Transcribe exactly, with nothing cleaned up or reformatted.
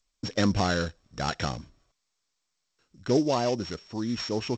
empire dot com. Go Wild is a free social